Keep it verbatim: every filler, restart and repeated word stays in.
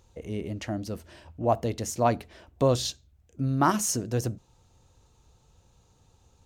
in terms of what they dislike. But massive, there's a